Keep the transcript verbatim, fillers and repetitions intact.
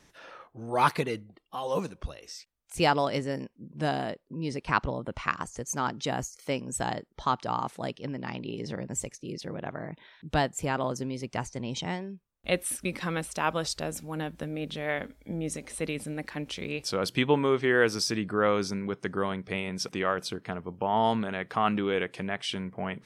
rocketed all over the place. Seattle isn't the music capital of the past. It's not just things that popped off like in the nineties or in the sixties or whatever. But Seattle is a music destination. It's become established as one of the major music cities in the country. So as people move here, as the city grows, and with the growing pains, the arts are kind of a balm and a conduit, a connection point